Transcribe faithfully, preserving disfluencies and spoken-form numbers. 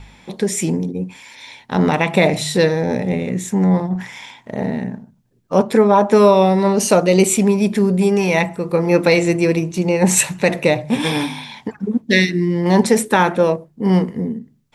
molto simili a Marrakech. eh, sono, eh, ho trovato, non lo so, delle similitudini, ecco, col mio paese di origine, non so perché. Non c'è non c'è stato. mm, mm.